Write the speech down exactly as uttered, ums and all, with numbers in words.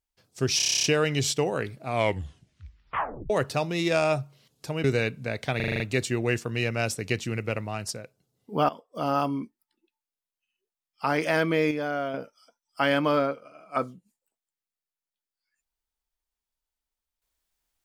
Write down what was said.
for sharing your story. Um, or tell me, uh, tell me that that kind of gets you away from E M S, that gets you in a better mindset. Well, um, I am a, uh, I am a, a